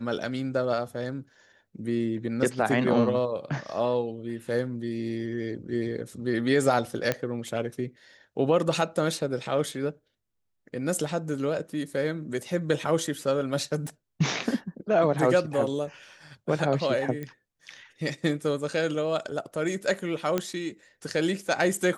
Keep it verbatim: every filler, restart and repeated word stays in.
اما الامين ده بقى فاهم، بي... بي- الناس يطلع عين بتجري ام. وراه، اه وبيفهم بي... بي... بي... بيزعل في الاخر ومش عارف ايه. وبرضه حتى مشهد الحواوشي ده، الناس لحد دلوقتي فاهم بتحب الحواوشي بسبب المشهد ده. لا هو الحواوشي بجد يتحب، والله. هو هو الحواوشي يتحب. يعني، يعني انت متخيل اللي هو لا طريقة اكل الحواوشي تخليك عايز تاكل